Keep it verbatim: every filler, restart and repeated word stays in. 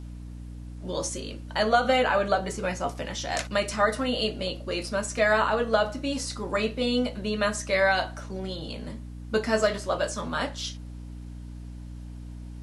we'll see. I love it. I would love to see myself finish it. My Tower twenty-eight Make Waves mascara, I would love to be scraping the mascara clean because I just love it so much.